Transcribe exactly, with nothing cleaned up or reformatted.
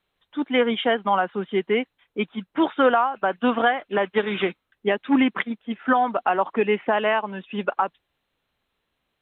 toutes les richesses dans la société et qui, pour cela, bah, devrait la diriger. Il y a tous les prix qui flambent alors que les salaires ne suivent absolument